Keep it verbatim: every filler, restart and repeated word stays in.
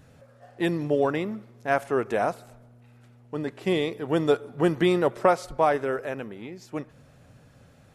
in mourning after a death, when the king, when the when being oppressed by their enemies, when